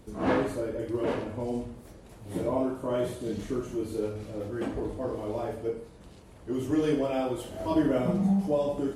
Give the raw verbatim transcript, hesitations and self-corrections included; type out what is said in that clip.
I, I grew up in a home that honored Christ, and church was a, a very important part of my life. But it was really when I was probably around twelve,